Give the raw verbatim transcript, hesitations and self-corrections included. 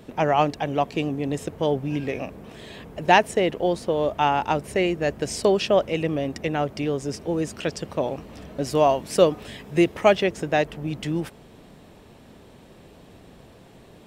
around unlocking municipal wheeling. That said, also, uh, I would say that the social element in our deals is always critical as well. So the projects that we do